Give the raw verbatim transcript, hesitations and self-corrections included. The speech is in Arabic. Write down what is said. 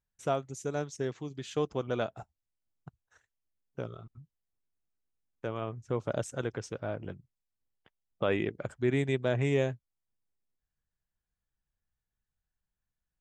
بس عبد السلام سيفوز بالشوط ولا لا؟ تمام. تمام، سوف أسألك سؤالا. طيب أخبريني ما هي